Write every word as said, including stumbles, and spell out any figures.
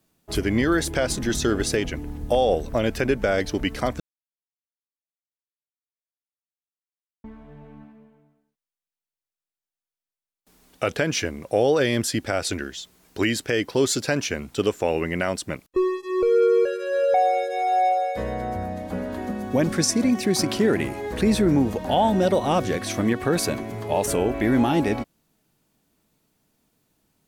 To the nearest passenger service agent, all unattended bags will be confiscated. Attention, all A M C passengers. Please pay close attention to the following announcement. When proceeding through security, please remove all metal objects from your person. Also, be reminded